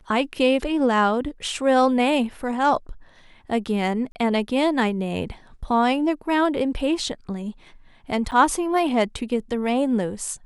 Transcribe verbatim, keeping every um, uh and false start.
I gave a loud, shrill neigh for help. Again and again I neighed, pawing the ground impatiently, and tossing my head to get the rein loose.